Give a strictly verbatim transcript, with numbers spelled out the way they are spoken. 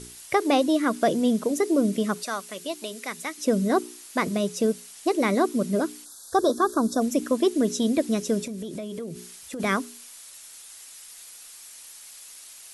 Các bé đi học vậy mình cũng rất mừng vì học trò phải biết đến cảm giác trường lớp, bạn bè chứ, nhất là lớp một nữa. Các biện pháp phòng chống dịch Covid mười chín được nhà trường chuẩn bị đầy đủ, chu đáo.